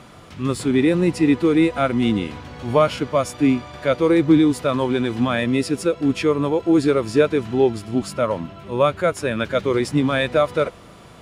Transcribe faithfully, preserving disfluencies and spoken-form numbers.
На суверенной территории Армении. Ваши посты, которые были установлены в мае месяце у Черного озера, взяты в блок с двух сторон. Локация, на которой снимает автор,